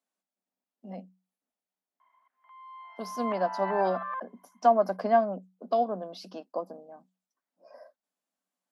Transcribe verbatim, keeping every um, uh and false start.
네. 좋습니다. 저도 듣자마자 그냥 떠오르는 음식이 있거든요.